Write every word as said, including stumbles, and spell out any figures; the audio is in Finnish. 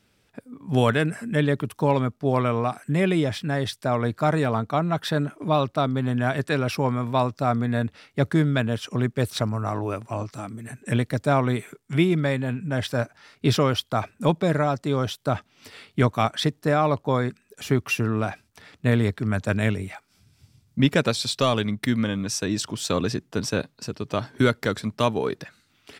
Vuoden tuhatyhdeksänsataaneljäkymmentäkolme puolella neljäs näistä oli Karjalan kannaksen valtaaminen ja Etelä-Suomen valtaaminen ja kymmenes oli Petsamon alueen valtaaminen. Eli tämä oli viimeinen näistä isoista operaatioista, joka sitten alkoi syksyllä neljäkymmentäneljä. Mikä tässä Stalinin kymmenennessä iskussa oli sitten se, se tota, hyökkäyksen tavoite?